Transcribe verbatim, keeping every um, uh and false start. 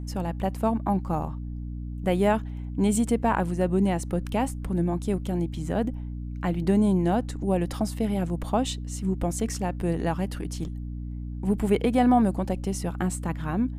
sur la plateforme Anchor. D'ailleurs, n'hésitez pas à vous abonner à ce podcast pour ne manquer aucun épisode, à lui donner une note ou à le transférer à vos proches si vous pensez que cela peut leur être utile. Vous pouvez également me contacter sur Instagram,